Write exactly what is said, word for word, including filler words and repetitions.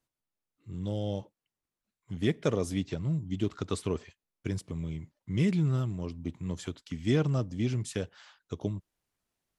но вектор развития, ну, ведет к катастрофе. В принципе, мы медленно, может быть, но все-таки верно движемся к какому-то